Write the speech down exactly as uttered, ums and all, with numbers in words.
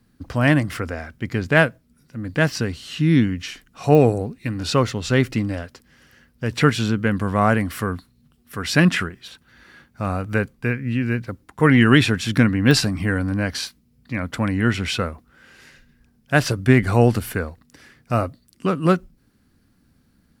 planning for that, because that, I mean, that's a huge hole in the social safety net that churches have been providing for for centuries. Uh, that that, you, that, according to your research, is going to be missing here in the next, you know, twenty years or so. That's a big hole to fill. Uh, let, let